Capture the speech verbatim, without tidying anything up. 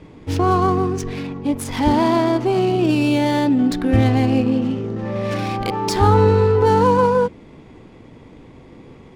Falls, it's heavy and grey. It tumbles.